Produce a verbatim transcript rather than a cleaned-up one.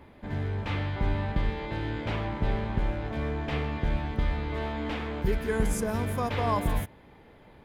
Pick yourself up off the